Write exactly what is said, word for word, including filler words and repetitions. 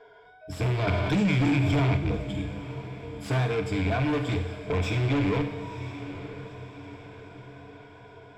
Золотые яблоки. Царь эти яблоки очень берет.